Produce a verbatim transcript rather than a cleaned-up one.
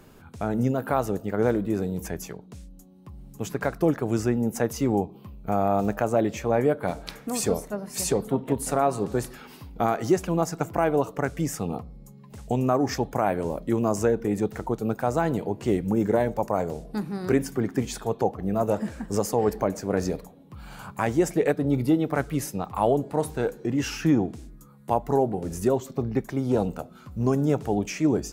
не наказывать никогда людей за инициативу. Потому что как только вы за инициативу э, наказали человека, ну, все, тут все, тут, тут сразу. То есть, э, если у нас это в правилах прописано, он нарушил правила, и у нас за это идет какое-то наказание, окей, мы играем по правилам. Угу. Принцип электрического тока, не надо засовывать пальцы в розетку. А если это нигде не прописано, а он просто решил попробовать, сделал что-то для клиента, но не получилось,